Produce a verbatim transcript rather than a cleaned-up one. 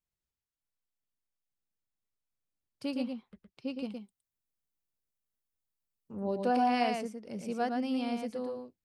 ठीक है। ठीक है, वो तो है, ऐसे ऐसी बात नहीं है, ऐसे तो